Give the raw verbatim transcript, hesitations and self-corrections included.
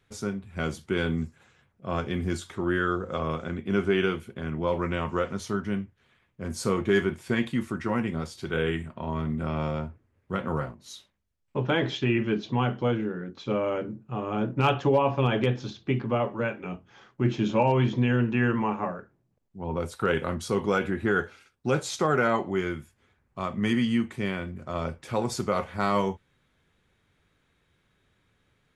has been uh, in his career uh, an innovative and well-renowned retina surgeon. And so, David, thank you for joining us today on uh, Retina Rounds. Well, thanks, Steve. It's my pleasure. It's uh, uh, not too often I get to speak about retina, which is always near and dear to my heart. Well, that's great. I'm so glad you're here. Let's start out with uh, maybe you can uh, tell us about how